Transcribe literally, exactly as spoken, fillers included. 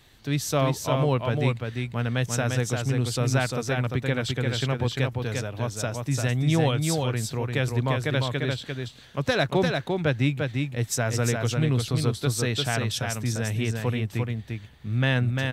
vissza, vissza, a MOL pedig, a pedig majdnem egy százalékos mínusszal zárta az tegnapi kereskedési napot, kétezer-hatszáztizennyolc forintról kezdi ma a kereskedést. A Telekom, a Telekom pedig, pedig egy százalékos mínuszt hozott össze, és háromszáztizenhét forintig ment